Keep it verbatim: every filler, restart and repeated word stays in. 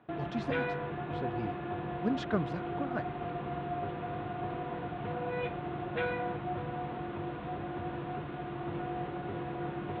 "What is that?" said he. "Whence comes that cry?"